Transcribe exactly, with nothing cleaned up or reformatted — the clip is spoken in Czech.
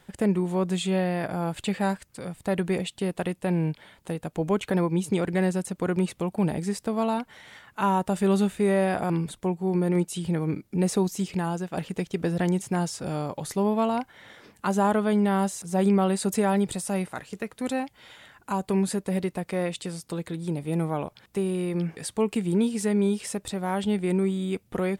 ten důvod, že v Čechách v té době ještě tady, ten, tady ta pobočka nebo místní organizace podobných spolků neexistovala a ta filozofie spolků jmenujících nebo nesoucích název Architekti bez hranic nás oslovovala a zároveň nás zajímaly sociální přesahy v architektuře a tomu se tehdy také ještě za tolik lidí nevěnovalo. Ty spolky v jiných zemích se převážně věnují projektům